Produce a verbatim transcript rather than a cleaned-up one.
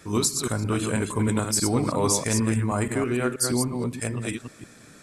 Wirst kann durch eine Kombination aus Henry-Michael-Reaktion und Henry